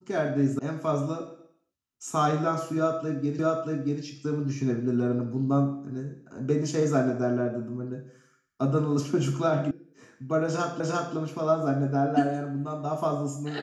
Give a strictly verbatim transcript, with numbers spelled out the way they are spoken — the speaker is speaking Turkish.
yerdeyiz. En fazla sahilden suya atlayıp geri, suya atlayıp geri çıktığımı düşünebilirler. Hani bundan hani beni şey zannederler dedim, hani Adanalı çocuklar gibi barajı atlamış falan zannederler. Yani bundan daha fazlasını